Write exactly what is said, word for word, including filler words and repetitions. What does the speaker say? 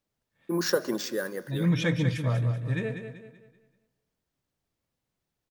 Yumuşak inişi yani yapıyor. Yumuşak iniş faaliyetleri.